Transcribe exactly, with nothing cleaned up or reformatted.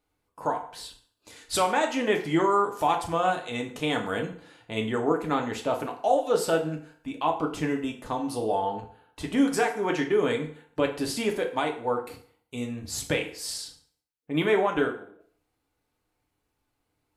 crops. So imagine if you're Fatma and Cameron and you're working on your stuff and all of a sudden the opportunity comes along to do exactly what you're doing, but to see if it might work in space. And you may wonder,